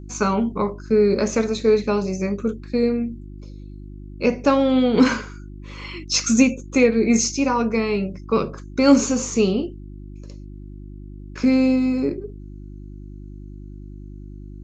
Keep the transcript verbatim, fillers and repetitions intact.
são ou que a certas coisas que elas dizem, porque é tão esquisito ter, existir alguém que, co- que pensa assim que